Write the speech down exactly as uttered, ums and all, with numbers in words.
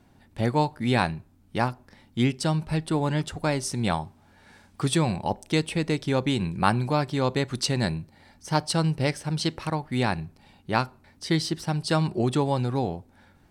백억 위안, 약 일 점 팔조 원을 초과했으며 그중 업계 최대 기업인 만과기업의 부채는 사천백삼십팔억 위안, 약 칠십삼 점 오조 원으로